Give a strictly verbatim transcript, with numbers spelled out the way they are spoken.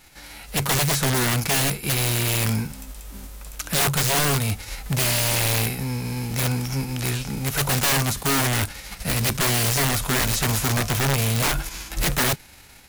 e quelli che sono anche eh, le occasioni di, di, di, di frequentare una scuola eh, di paese, una scuola diciamo formata famiglia, e poi